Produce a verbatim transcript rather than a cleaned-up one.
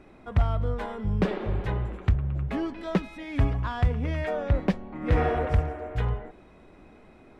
Babylon, you can see, I hear, yes.